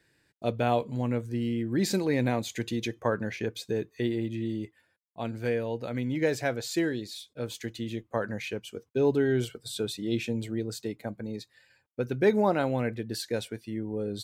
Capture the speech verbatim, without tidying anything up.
about one of the recently announced strategic partnerships that A A G unveiled. I mean, you guys have a series of strategic partnerships with builders, with associations, real estate companies, but the big one I wanted to discuss with you was